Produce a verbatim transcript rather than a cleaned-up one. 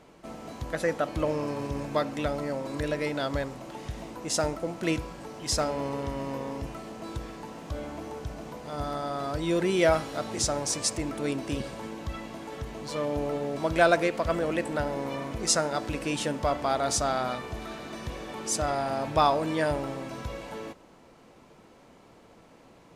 Kasi tatlong bag lang yung nilagay namin. Isang complete, isang uh, urea at isang sixteen twenty. So maglalagay pa kami ulit ng isang application pa para sa sa baon niyang